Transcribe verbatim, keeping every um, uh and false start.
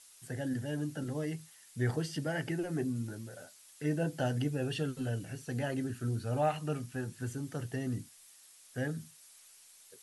الذكاء اللي فاهم انت اللي هو ايه، بيخش بقى كده من ايه ده، انت هتجيب يا باشا ال- الحصه الجايه، هجيب الفلوس، هروح احضر في, في سنتر تاني، فاهم.